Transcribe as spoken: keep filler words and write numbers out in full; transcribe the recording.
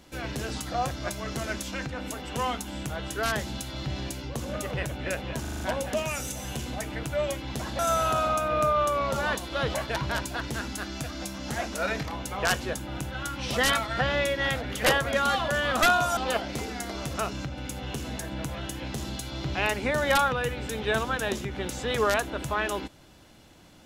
This cup, and we're gonna check it for drugs. That's right. Hold on, I can do it. Oh, that's nice. Ready? Gotcha. Champagne and caviar dream. Oh. And here we are, ladies and gentlemen. As you can see, we're at the final